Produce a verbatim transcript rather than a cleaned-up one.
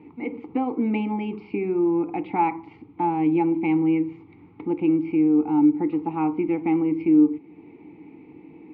It's built mainly to attract uh, young families looking to um, purchase a house. These are families who